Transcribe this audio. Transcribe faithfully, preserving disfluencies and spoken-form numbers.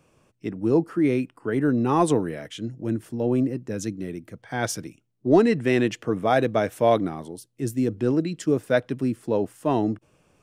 It will create greater nozzle reaction when flowing at designated capacity. One advantage provided by fog nozzles is the ability to effectively flow foam